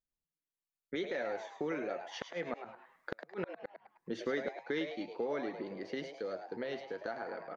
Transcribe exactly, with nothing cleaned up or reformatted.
Videos hullab Shaima Kaunane, mis võidab kõigi koolipingis istuvate meeste tähelepanu.